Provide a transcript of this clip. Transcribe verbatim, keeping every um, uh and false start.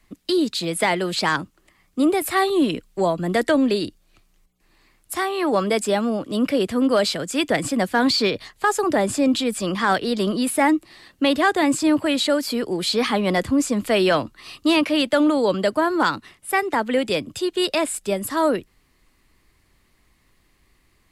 一直在路上。您的参与，我们的动力。参与我们的节目，您可以通过手机短信的方式发送短信至井号一零一三，每条短信会收取五十韩元的通信费用。你也可以登录我们的官网 三 w 点 t b s 点 seoul。